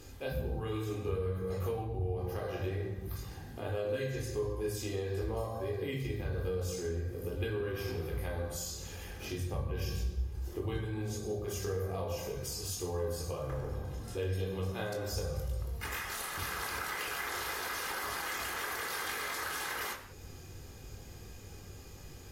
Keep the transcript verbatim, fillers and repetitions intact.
Ethel Rosenberg, A Cold War Tragedy, and her latest book this year, to mark the eightieth anniversary of the liberation of the camps, she's published The Women's Orchestra of Auschwitz, A Story of Survival. Ladies and gentlemen, Anne Seller.